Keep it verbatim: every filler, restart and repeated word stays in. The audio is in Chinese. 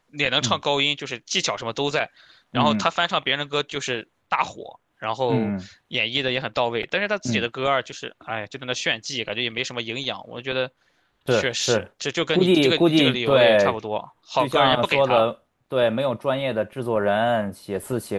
也能唱高音，就是技巧什么都在。然后他翻唱别人的歌就是大火，然后演绎的也很到位。但是他自己的歌啊，就是哎，就在那炫技，感觉也没什么营养。我觉得确实，这就跟你这个这个理由也差不多。好歌人不给他。对，没有专业的制作人写词写